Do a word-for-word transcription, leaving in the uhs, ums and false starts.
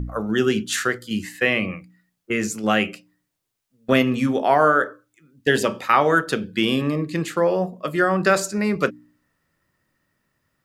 a really tricky thing is like when you are, there's a power to being in control of your own destiny, but